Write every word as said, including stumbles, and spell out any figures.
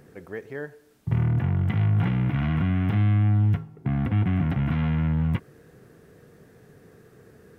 The grit here.